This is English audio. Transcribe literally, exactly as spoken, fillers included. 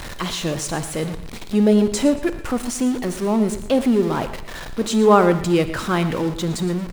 Ashurst, I said, you may interpret prophecy as long as ever you like, but you are a dear, kind old gentleman,